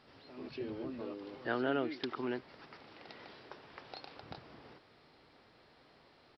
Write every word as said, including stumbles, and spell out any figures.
Yeah, no, no, he's still coming in.